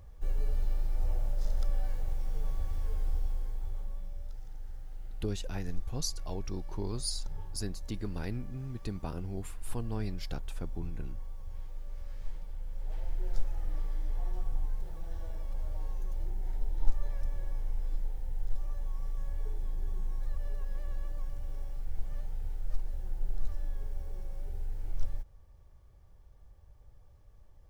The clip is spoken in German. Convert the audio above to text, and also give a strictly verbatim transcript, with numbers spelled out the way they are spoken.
Durch einen Postautokurs sind die Gemeinden mit dem Bahnhof von Neuenstadt verbunden.